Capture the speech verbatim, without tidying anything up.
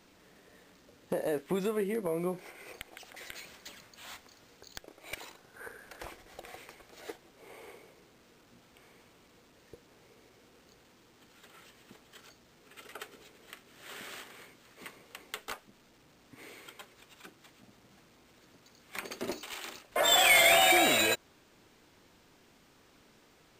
Uh, food's over here, Bongo.